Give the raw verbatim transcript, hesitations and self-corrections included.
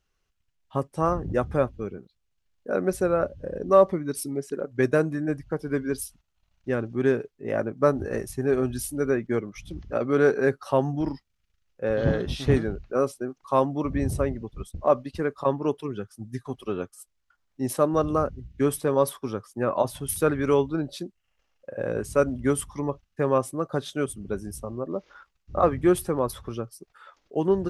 Hata yapa yapa öğrenir. Yani mesela e, ne yapabilirsin mesela? Beden diline dikkat edebilirsin. Yani böyle yani ben e, seni öncesinde de görmüştüm. Yani böyle e, kambur Hı e, hı, hı şey hı. denir. Ya nasıl diyeyim? Kambur bir insan gibi oturuyorsun. Abi bir kere kambur oturmayacaksın. Dik oturacaksın. İnsanlarla göz teması kuracaksın. Yani asosyal biri olduğun için e, sen göz kurmak temasından kaçınıyorsun biraz insanlarla. Abi göz teması kuracaksın. Onun